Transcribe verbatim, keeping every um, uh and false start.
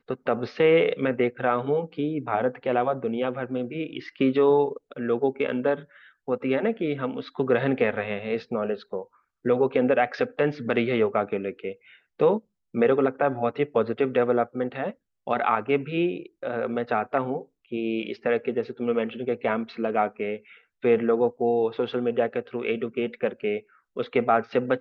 तो तब से मैं देख रहा हूँ कि भारत के अलावा दुनिया भर में भी इसकी जो लोगों के अंदर होती है ना, कि हम उसको ग्रहण कर रहे हैं इस नॉलेज को, लोगों के अंदर एक्सेप्टेंस बढ़ी है योगा के लेके। तो मेरे को लगता है बहुत ही पॉजिटिव डेवलपमेंट है। और आगे भी अ, मैं चाहता हूँ कि इस तरह के, जैसे तुमने मेंशन किया, कैंप्स लगा के फिर लोगों को सोशल मीडिया के थ्रू एडुकेट करके, उसके बाद से